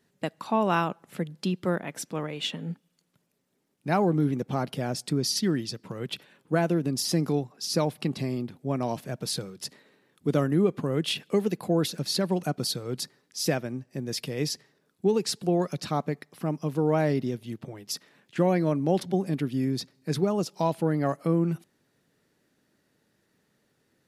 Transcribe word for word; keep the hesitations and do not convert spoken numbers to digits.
that call out for deeper exploration. Now we're moving the podcast to a series approach rather than single, self-contained, one-off episodes. With our new approach, over the course of several episodes, seven in this case, we'll explore a topic from a variety of viewpoints, drawing on multiple interviews as well as offering our own